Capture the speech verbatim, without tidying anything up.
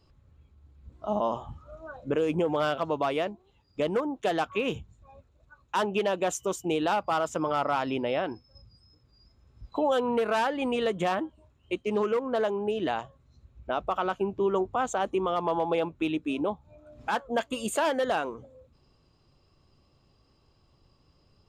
Oh, biruin nyo mga kababayan, ganun kalaki ang ginagastos nila para sa mga rally na yan. Kung ang nirally nila dyan, itinulong na lang nila, napakalaking tulong pa sa ating mga mamamayang Pilipino. At nakiisa na lang